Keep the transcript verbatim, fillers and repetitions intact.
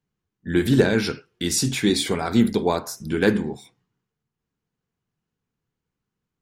Le village est situé sur la rive droite de l'Adour.